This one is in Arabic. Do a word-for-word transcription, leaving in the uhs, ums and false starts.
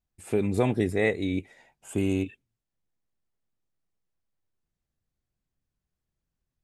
في نظام غذائي، في